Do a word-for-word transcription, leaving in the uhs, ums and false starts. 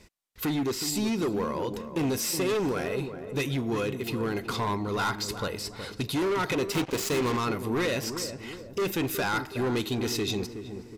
for you to see the world in the same way that you would if you were in a calm, relaxed place. Like, you're not going to take the same amount of risks if, in fact, you're making decisions